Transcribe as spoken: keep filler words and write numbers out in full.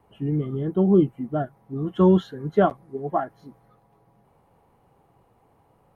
局每年都会举办梧州神将文化祭。